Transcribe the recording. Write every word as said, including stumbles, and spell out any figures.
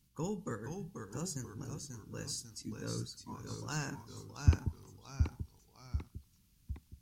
Goldberg, Goldberg doesn't, Goldberg doesn't listen to those on the left.